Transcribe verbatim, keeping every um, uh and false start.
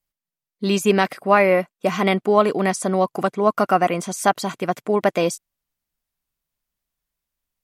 Lizzie McGuire ja hänen puoliunessa nuokkuvat luokkakaverinsa säpsähtivät pulpeteissa.